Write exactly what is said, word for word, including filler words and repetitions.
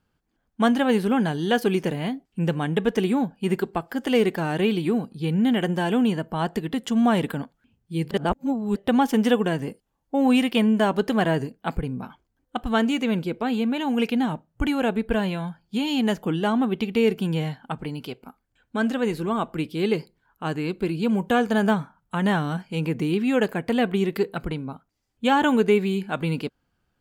மந்திரவாதி சொல்லும், நல்லா சொல்லித்தரேன். இந்த மண்டபத்திலையும் இதுக்கு பக்கத்துல இருக்க அறையிலையும் என்ன நடந்தாலும் நீ இதை பார்த்துக்கிட்டு சும்மா இருக்கணும். எதாவது ஊட்டமா செஞ்சிடக்கூடாது. உன் உயிருக்கு எந்த ஆபத்தும் வராது அப்படின்பா. அப்ப வந்தியத்தேவன் கேட்பான், என் மேல உங்களுக்கு என்ன அப்படி ஒரு அபிப்பிராயம்? ஏன் என்ன கொல்லாம விட்டுக்கிட்டே இருக்கீங்க அப்படின்னு கேட்பான். மந்திரவாதி சொல்லுவான், அப்படி கேளு, அது பெரிய முட்டாள்தனம் தான். ஆனா எங்க தேவியோட கட்டளை அப்படி இருக்கு அப்படின்பா. யார் உங்க தேவி அப்படின்னு கேட்பான்.